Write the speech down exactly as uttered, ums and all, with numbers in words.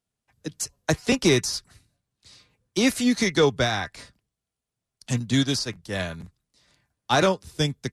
It's, I think it's, if you could go back and do this again, I don't think the